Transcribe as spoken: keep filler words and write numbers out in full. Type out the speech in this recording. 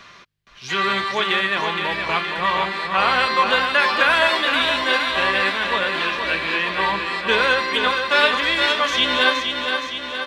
Je croyais en m'embarquant à bord de la Carmeline faire un voyage agrément depuis Nantes jusqu'en Chine.